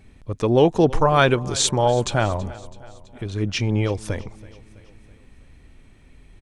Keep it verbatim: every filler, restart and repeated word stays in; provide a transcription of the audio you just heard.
But the local pride of the small town is a genial thing.